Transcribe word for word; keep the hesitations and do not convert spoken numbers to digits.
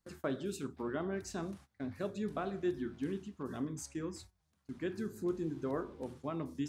Certified User Programmer exam can help you validate your Unity programming skills to get your foot in the door of one of these